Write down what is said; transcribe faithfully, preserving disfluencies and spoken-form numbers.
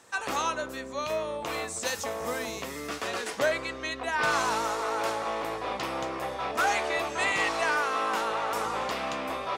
Harder before we set you free, and it's breaking me down.